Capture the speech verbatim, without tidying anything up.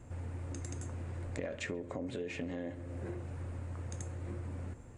the actual composition here.